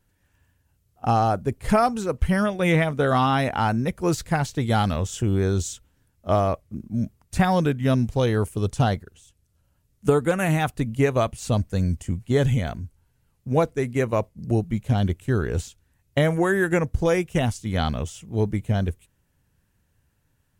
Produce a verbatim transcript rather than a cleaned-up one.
Uh, the Cubs apparently have their eye on Nicholas Castellanos, who is a talented young player for the Tigers. They're going to have to give up something to get him. What they give up will be kind of curious. And where you're going to play Castellanos will be kind of